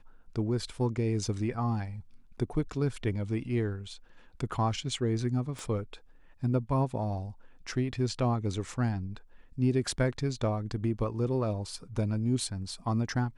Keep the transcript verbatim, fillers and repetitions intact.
the wistful gaze of the eye, the quick lifting of the ears, the cautious raising of a foot, and above all, treat his dog as a friend, need expect his dog to be but little else than a nuisance on the trap